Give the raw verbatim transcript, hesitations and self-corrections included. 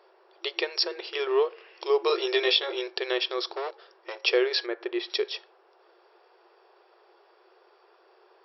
Dickinson Hill Road, Global International International School, and Charis Methodist Church.